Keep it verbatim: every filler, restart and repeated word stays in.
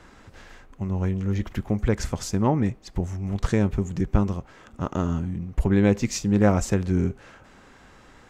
on aurait une logique plus complexe forcément, mais c'est pour vous montrer un peu, vous dépeindre un, un, une problématique similaire à celle de,